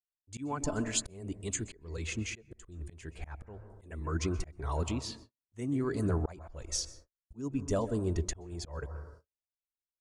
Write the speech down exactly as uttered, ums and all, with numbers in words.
Do you want to understand the intricate relationship between venture capital and emerging technologies? Then you're in the right place. We'll be delving into Tony's article.